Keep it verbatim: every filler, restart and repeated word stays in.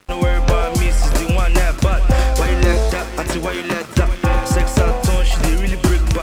Don't worry about me, she's the one that bad. Why you like that? Auntie, why you like that? Sex out on, she did really break back.